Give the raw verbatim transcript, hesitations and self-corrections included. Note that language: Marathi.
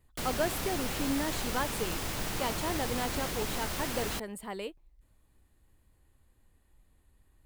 अगस्त्य ऋषींना शिवाचे त्याच्या लग्नाच्या पोशाखात दर्शन झाले.